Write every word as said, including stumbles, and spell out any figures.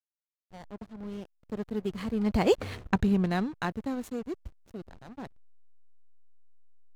ඔබ හමුවේ තොරතුරු දිගහරින්නටයි අපි එහෙමනම් අද දවසේදීත් සූදානම් වන්නේ.